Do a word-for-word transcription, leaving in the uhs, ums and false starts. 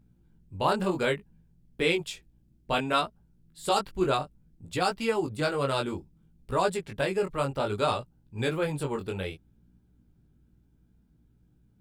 బాంధవ్గఢ్, పేంచ్, పన్నా, సాత్పురా జాతీయ ఉద్యానవనాలు project tiger ప్రాంతాలుగా నిర్వహించబడుతున్నాయి.